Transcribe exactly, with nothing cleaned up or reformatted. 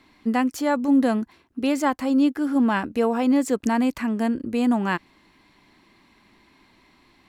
मोन्दांथिया बुंदों बे जाथायनि गोहोमा बेवहायनो जोबनानै थांगोन बे नङा।